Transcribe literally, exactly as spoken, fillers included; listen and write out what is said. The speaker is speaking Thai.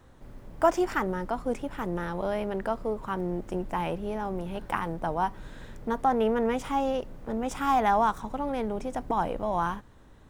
ก็ที่ผ่านมาก็คือที่ผ่านมาเว้ยมันก็คือความจริงใจที่เรามีให้กันแต่ว่าณตอนนี้มันไม่ใช่มันไม่ใช่แล้วอ่ะเขาก็ต้องเรียนรู้ที่จะปล่อยเปล่าวะ